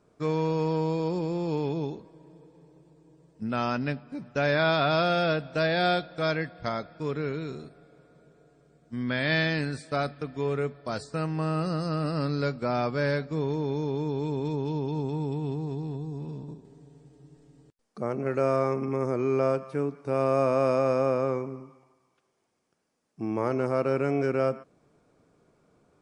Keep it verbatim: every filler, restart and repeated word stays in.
को नानक दया दया कर ठाकुर, मैं सतगुर भस्म लगावे गो। कानड़ा महला चौथा। मन हर रंग रात